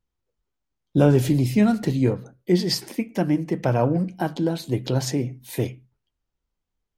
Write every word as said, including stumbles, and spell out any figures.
La definición anterior es estrictamente para un atlas de clase C.